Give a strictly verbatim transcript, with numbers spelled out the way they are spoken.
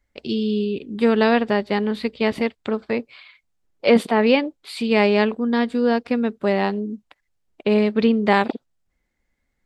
y yo la verdad ya no sé qué hacer, profe. Está bien, si hay alguna ayuda que me puedan eh, brindar,